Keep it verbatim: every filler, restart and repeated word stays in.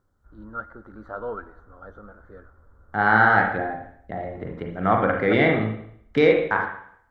Y no es que utiliza dobles, ¿no? A eso me refiero. Ah, claro, ya te entiendo. No, pero qué bien. ¿Qué? Ah,